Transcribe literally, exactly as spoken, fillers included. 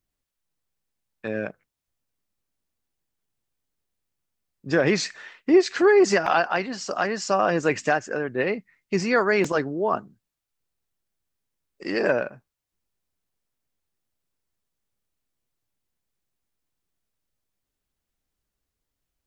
Yeah. Yeah, he's he's crazy. I, I just I just saw his like stats the other day. His E R A is like one. Yeah.